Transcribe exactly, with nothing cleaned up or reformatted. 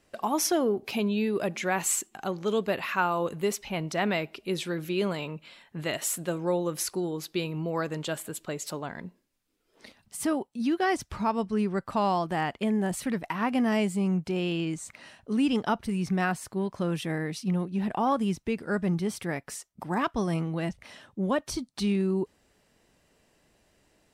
Also, can you address a little bit how this pandemic is revealing this, the role of schools being more than just this place to learn? So you guys probably recall that in the sort of agonizing days leading up to these mass school closures, you know, you had all these big urban districts grappling with what to do